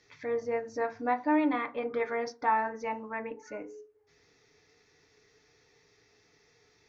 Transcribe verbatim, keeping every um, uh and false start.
Versions of Macarena in different styles and remixes.